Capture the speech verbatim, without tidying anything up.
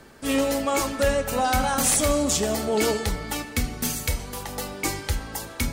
E uma declaração de amor